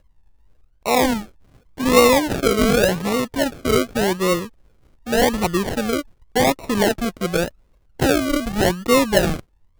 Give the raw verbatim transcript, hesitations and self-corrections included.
অহ, দুৱাৰৰ সৰু হৈ অহাৰ এতিয়া শেষ হৈ গ'ল। মই ভাবিছিলোঁ তাই খোলা থাকিব আৰু মোৰ ভাগ্যই বেয়া।